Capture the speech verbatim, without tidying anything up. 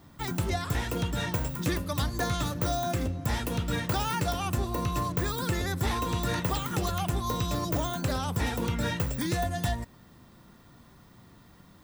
Chief Commander of Glory, colorful, beautiful, powerful, wonderful.